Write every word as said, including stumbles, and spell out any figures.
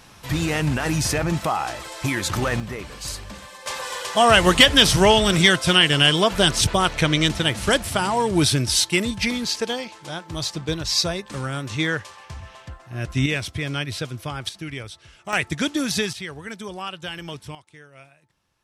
P N ninety-seven point five. Here's Glenn Davis. All right, we're getting this rolling here tonight, and I love that spot coming in tonight. Fred Fowler was in skinny jeans today. That must have been a sight around here at the E S P N ninety-seven point five studios. All right, the good news is here, we're going to do a lot of Dynamo talk here. Uh,